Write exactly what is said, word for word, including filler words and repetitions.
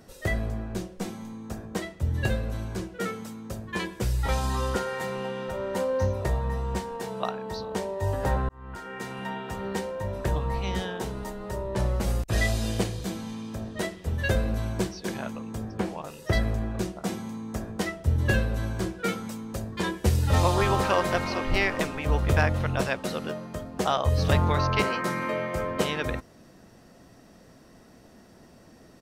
Episode here, and we will be back for another episode of Strike Force Kitty in a bit.